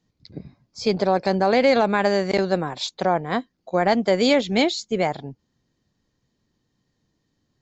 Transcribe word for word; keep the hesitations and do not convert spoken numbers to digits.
Si entre la Candelera i la Mare de Déu de març trona, quaranta dies més d'hivern.